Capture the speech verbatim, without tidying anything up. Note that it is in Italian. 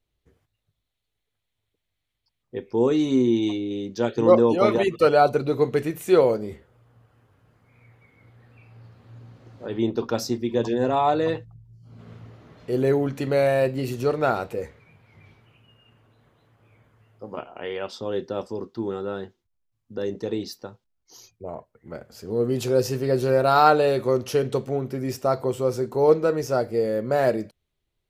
E poi, già che non Io, devo io ho pagare, vinto le altre due competizioni. hai vinto classifica generale. E le ultime dieci giornate. Vabbè, hai la solita fortuna, dai, da interista. No, beh, se uno vince la classifica generale con cento punti di stacco sulla seconda, mi sa che è merito.